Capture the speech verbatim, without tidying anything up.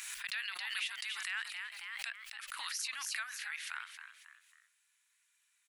I don't know what we shall do without you, but of course you're not going very far.